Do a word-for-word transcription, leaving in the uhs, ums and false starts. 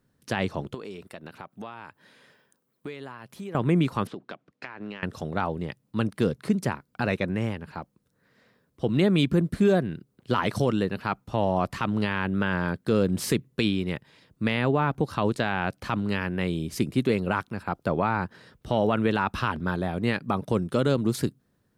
ใจของตัวเองกันนะครับว่าเวลาที่เราไม่มีความสุขกับการงานของเราเนี่ยมันเกิดขึ้นจากอะไรกันแน่นะครับผมเนี่ยมีเพื่อนๆหลายคนเลยนะครับพอทำงานมาเกินสิบปีเนี่ยแม้ว่าพวกเขาจะทำงานในสิ่งที่ตัวเองรักนะครับแต่ว่าพอวันเวลาผ่านมาแล้วเนี่ยบางคนก็เริ่มรู้สึก